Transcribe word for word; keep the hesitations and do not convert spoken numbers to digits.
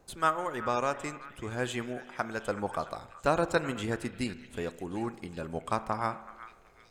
اسمعوا عبارات تهاجم حملة المقاطعة. تارة من جهة الدين فيقولون إن المقاطعة